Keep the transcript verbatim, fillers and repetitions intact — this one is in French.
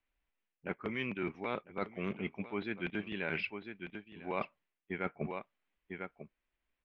La commune de Void-Vacon est composée de deux villages, Void et Vacon.